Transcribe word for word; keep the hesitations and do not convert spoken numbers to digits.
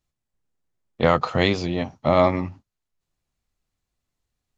Ja, crazy. Ähm,